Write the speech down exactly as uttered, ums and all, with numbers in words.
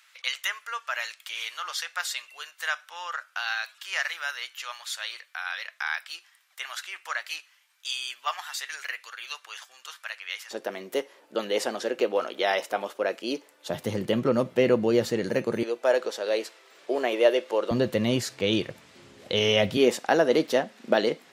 El templo, para el que no lo sepa, se encuentra por aquí arriba. De hecho, vamos a ir a ver aquí. Tenemos que ir por aquí y vamos a hacer el recorrido pues juntos para que veáis exactamente dónde es, a no ser que, bueno, ya estamos por aquí. O sea, este es el templo, ¿no? Pero voy a hacer el recorrido para que os hagáis una idea de por dónde tenéis que ir. Eh, aquí es a la derecha, ¿vale?